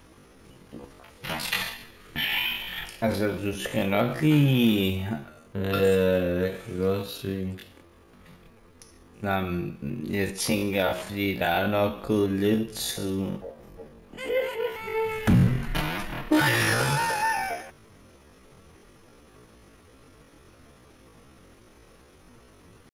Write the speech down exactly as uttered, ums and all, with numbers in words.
Also Schrenocki Rossi Nam, jeg tænker, fordi der er nok gået lidt tid.